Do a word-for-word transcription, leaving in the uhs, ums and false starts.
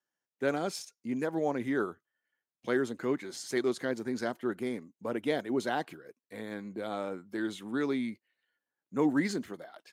than us, you never want to hear players and coaches say those kinds of things after a game. But again, it was accurate. And uh, there's really no reason for that.